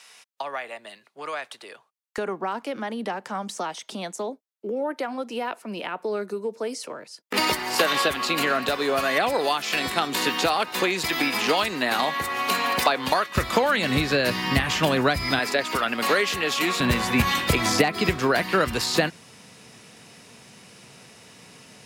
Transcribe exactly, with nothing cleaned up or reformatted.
All right, I'm in. What do I have to do? Go to rocketmoney.com slash cancel or download the app from the Apple or Google Play stores. seven seventeen here on W M A L, where Washington comes to talk. Pleased to be joined now by Mark Krikorian. He's a nationally recognized expert on immigration issues and is the executive director of the Center